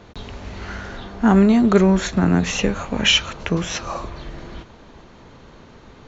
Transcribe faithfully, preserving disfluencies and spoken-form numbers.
а мне грустно на всех ваших тусах